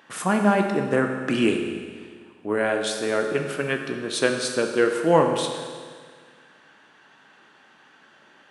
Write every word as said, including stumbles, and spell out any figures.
finite in their being, whereas they are infinite in the sense that their forms